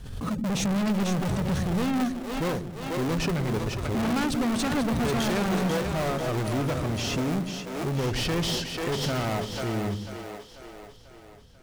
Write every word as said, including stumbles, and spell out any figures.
בשונה נגיד דוחות אחרים? לא, זה לא שונה מדוחות אחרים. ממש בהמשך לדוחות אחרים. בהמשך לדוחות הרביעי והחמישי, הוא מאושש את